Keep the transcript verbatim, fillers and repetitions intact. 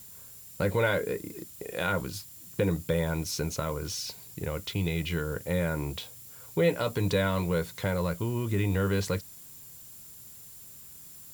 Like when I, I was been in bands since I was, you know, a teenager, and went up and down with kind of like, ooh, getting nervous, like